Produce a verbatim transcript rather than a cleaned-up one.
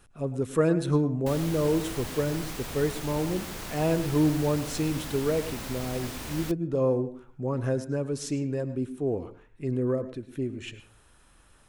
of the friends whom one knows for friends the first moment, and whom one seems to recognize even though one has never seen them before, interrupted Feversham.